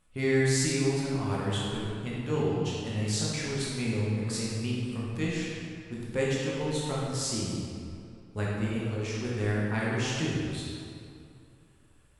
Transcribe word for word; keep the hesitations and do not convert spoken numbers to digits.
Here seals and otters would indulge in a sumptuous meal mixing meat from fish with vegetables from the sea, like the English with their Irish stews.